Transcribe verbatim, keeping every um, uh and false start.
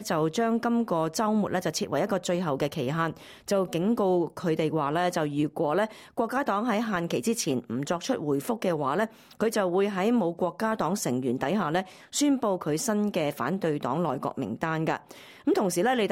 就將今個週末咧就設為一個最後嘅期限，就警告佢哋話咧，就如果咧國家黨喺限期之前唔作出回覆嘅話咧，佢就會喺冇國家黨成員底下咧宣佈佢新嘅反對黨內閣名單㗎。咁同時咧，你